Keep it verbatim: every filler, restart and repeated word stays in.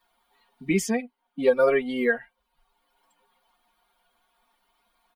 Vice y Another Year.